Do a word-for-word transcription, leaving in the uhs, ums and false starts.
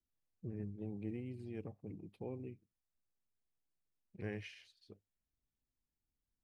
من الإنجليزي راح الإيطالي. ماشي.